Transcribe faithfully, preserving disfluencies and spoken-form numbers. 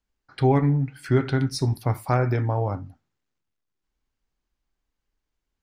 Faktoren führten zum Verfall der Mauern.